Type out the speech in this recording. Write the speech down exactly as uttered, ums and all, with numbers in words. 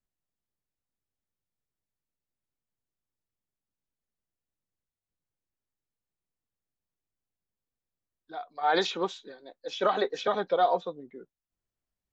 لا معلش، بص يعني اشرح لي اشرح لي بطريقه ابسط من كده.